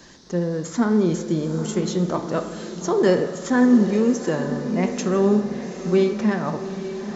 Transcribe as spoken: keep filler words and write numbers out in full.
The son is the illustration doctor. So the son use the natural way kind of